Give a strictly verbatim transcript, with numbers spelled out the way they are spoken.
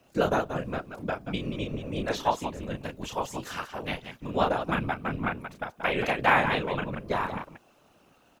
แล้วแบบแบบแบบมีมีมีมีน่าชอบสีน้ำเงินแต่กูชอบสีขาวไงมึงว่าแบบมันมันมันมันแบบไปด้วยกันได้ไหมหรือว่ามันมันยาก